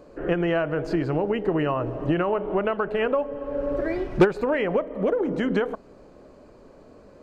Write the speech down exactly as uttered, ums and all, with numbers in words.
in the Advent season. What week are we on? Do you know what, what number candle? Three. There's three. And what, what do we do different?